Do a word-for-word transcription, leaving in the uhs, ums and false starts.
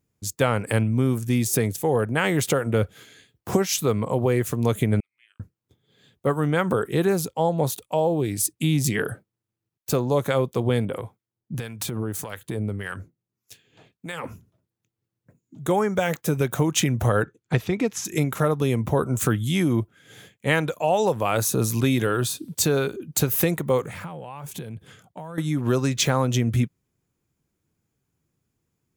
is done and move these things forward. Now you're starting to push them away from looking in the mirror. But remember, it is almost always easier to look out the window than to reflect in the mirror. Now, going back to the coaching part, I think it's incredibly important for you and all of us as leaders to, to think about how often are you really challenging people